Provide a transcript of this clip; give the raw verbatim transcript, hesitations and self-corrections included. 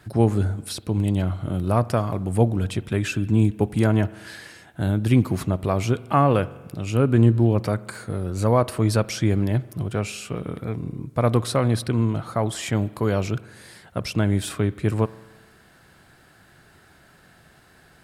głowy wspomnienia lata albo w ogóle cieplejszych dni i popijania drinków na plaży, ale żeby nie było tak za łatwo i za przyjemnie, chociaż paradoksalnie z tym house się kojarzy, a przynajmniej w swojej pierwotnej